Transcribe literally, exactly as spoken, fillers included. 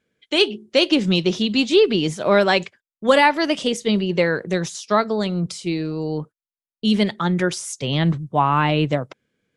they they give me the heebie-jeebies, or like whatever the case may be. They're they're struggling to even understand why their